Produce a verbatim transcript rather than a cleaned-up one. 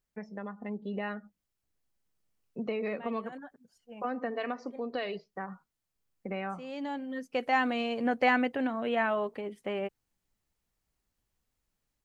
receta más tranquila, de, Vale, como que no, no, sí. puedo entender más su punto de vista, creo. Sí, no, no es que te ame, no te ame tu novia o que esté